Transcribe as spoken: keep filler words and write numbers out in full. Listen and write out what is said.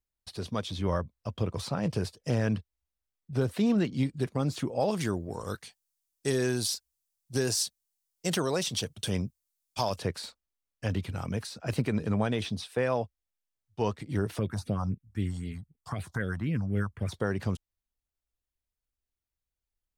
as much as you are a political scientist. And the theme that you that runs through all of your work is this interrelationship between politics and economics. I think in, in the Why Nations Fail book, you're focused on the prosperity and where prosperity comes